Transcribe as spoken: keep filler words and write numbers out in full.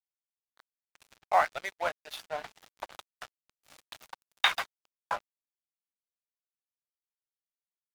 All right, let me wet this thing.